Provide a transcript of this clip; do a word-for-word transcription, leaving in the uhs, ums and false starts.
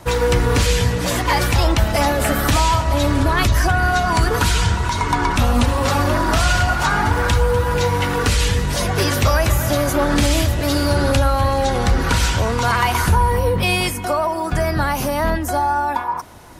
I think there's a flaw in my code. These voices won't leave me alone. Oh, my heart is gold and my hands are